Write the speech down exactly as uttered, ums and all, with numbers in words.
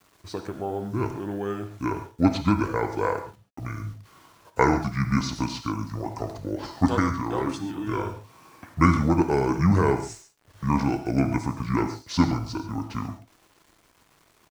a second mom yeah. in a way. Yeah, well, it's good to have that. I mean, I don't think you'd be as sophisticated if you weren't comfortable with Andrew, right? Absolutely, yeah. Maisie, what, uh, you have, yours a, a little different because you have siblings that do it too.